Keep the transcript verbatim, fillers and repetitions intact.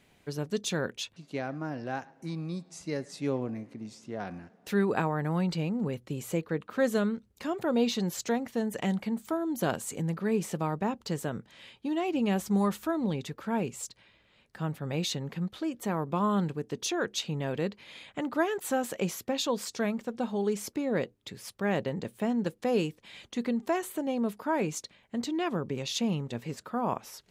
of the church. Si chiama la iniziazione cristiana. Through our anointing with the sacred chrism, confirmation strengthens and confirms us in the grace of our baptism, uniting us more firmly to Christ. Confirmation completes our bond with the church, he noted, and grants us a special strength of the Holy Spirit to spread and defend the faith, to confess the name of Christ, and to never be ashamed of his cross.